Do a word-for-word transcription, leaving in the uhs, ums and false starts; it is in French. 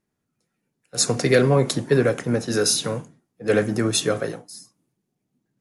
Elles sont également équipées de la climatisation et de la vidéosurveillance.